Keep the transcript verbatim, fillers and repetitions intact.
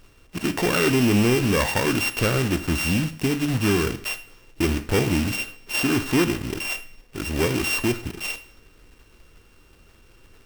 Be quiet in the men the hardest time because youth and endurance. In the ponies, sure-footedness as well as swiftness.